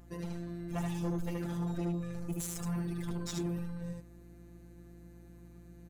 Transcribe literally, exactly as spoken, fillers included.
that whole thing, whole thing, it's time to come to it.